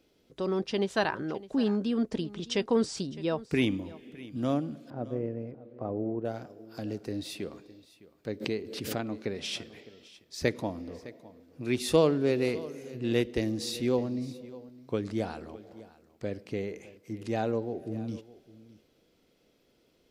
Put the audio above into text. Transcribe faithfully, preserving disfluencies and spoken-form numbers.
Non ce ne saranno, quindi un triplice consiglio. Primo, non avere paura alle tensioni, perché ci fanno crescere. Secondo, risolvere le tensioni col dialogo, perché il dialogo unisce.